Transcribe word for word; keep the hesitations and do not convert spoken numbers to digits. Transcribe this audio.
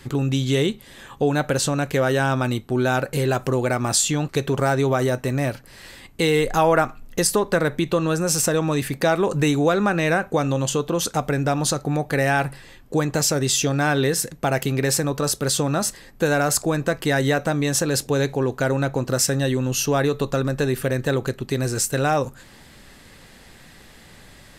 un D J o una persona que vaya a manipular eh, la programación que tu radio vaya a tener. Eh, ahora, esto, te repito, no es necesario modificarlo. De igual manera, cuando nosotros aprendamos a cómo crear cuentas adicionales para que ingresen otras personas, te darás cuenta que allá también se les puede colocar una contraseña y un usuario totalmente diferente a lo que tú tienes de este lado.